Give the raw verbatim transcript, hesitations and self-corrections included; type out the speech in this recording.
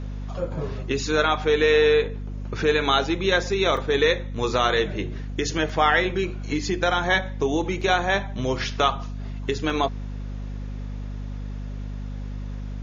इसी तरह फेले फेले माजी भी ऐसे ही है और फेले मुजारे भी। इसमें फाइल भी इसी तरह है, तो वो भी क्या है, मुश्तक। इसमें